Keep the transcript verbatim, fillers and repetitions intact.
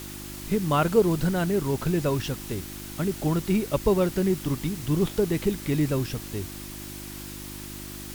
हे मार्गरोधनाने रोखले जाऊ शकते आणि कोणतीही अपवर्तनी त्रुटी दुरुस्त देखील केली जाऊ शकते.